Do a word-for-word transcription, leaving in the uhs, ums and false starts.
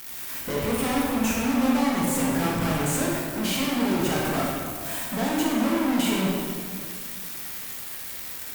E, bu sağlık konuşmaya devam etsin kampanyası işe yarayacaklar. Bence bunun için